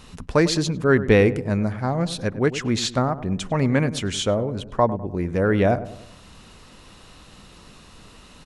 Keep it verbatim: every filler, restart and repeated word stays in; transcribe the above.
The place isn't very big, and the house at which we stopped in twenty minutes or so is probably there yet.